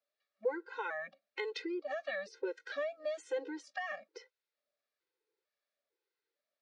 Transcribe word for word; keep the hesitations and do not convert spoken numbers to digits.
Work hard and treat others with kindness and respect.